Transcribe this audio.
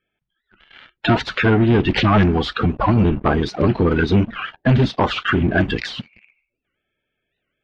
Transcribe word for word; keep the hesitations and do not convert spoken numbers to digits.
Tuft's career decline was compounded by his alcoholism and his off-screen antics.